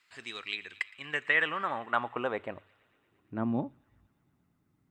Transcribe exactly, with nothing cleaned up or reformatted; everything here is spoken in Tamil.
தகுதி ஒரு லீடருக்கு. இந்த தேடலும் நம்ம நமக்குள்ளே வைக்கணும். நம்ம